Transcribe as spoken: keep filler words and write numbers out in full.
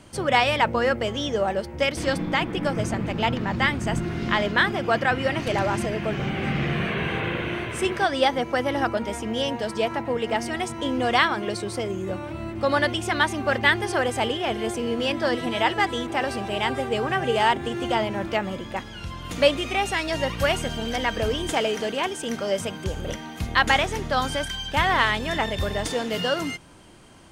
Subraya el apoyo pedido a los tercios tácticos de Santa Clara y Matanzas, además de cuatro aviones de la base de Colombia. Cinco días después de los acontecimientos, ya estas publicaciones ignoraban lo sucedido. Como noticia más importante sobresalía el recibimiento del general Batista a los integrantes de una brigada artística de Norteamérica. veintitrés años después se funda en la provincia el editorial cinco de septiembre. Aparece entonces cada año la recordación de todo un